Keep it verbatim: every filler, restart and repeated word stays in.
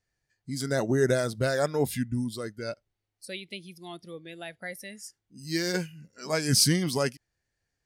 He's in that weird ass bag. I know a few dudes like that. So you think he's going through a midlife crisis? Yeah, like it seems like